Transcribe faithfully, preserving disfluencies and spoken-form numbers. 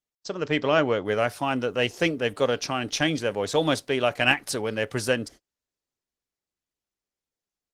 some of the people I work with, I find that they think they've got to try and change their voice, almost be like an actor when they're presenting